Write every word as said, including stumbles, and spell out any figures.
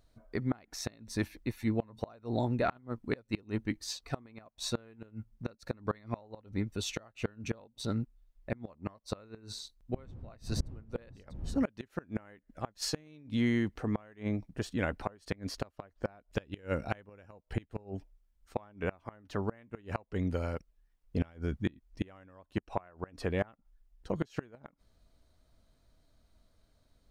it makes sense if, if you want to play the long game. We have the Olympics coming up soon, and that's going to bring a whole lot of infrastructure and jobs and, and whatnot. So there's worse places to invest. Yeah. Just on a different note, I've seen you promoting, just, you know, posting and stuff like that, that you're able to help people find a home to rent, or you're helping the, you know, the, the, the owner occupier rent it out. Talk us through that.